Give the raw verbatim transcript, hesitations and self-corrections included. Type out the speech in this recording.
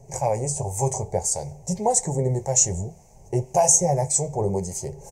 Travaillez sur votre personne. Dites-moi ce que vous n'aimez pas chez vous et passez à l'action pour le modifier.